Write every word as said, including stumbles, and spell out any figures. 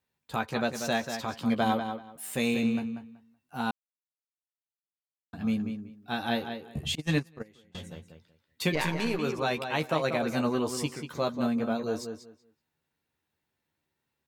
talking about sex, talking about fame. Uh, I mean, I, I, she's an inspiration. I think. To, yeah, to me, it was like, I felt like I was in a little secret club knowing about Liz.